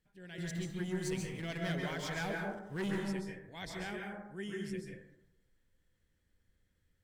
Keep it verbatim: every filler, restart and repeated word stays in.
And I just keep reusing it. You know what I mean? I wash it out, reuse it. Wash it out, reuse it.